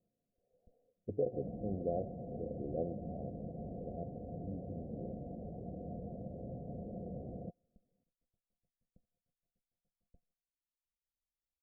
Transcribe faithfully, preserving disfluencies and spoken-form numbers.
The purpose can last for a long time, perhaps even years.